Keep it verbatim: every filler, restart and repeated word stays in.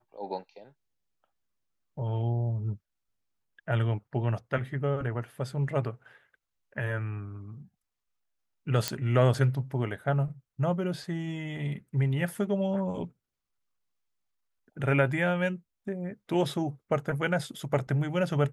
¿O con quién? Oh, algo un poco nostálgico, pero igual fue hace un rato. Em, lo, si- lo siento un poco lejano. No, pero sí, mi niñez fue como relativamente, tuvo sus partes buenas, sus partes muy buenas, sus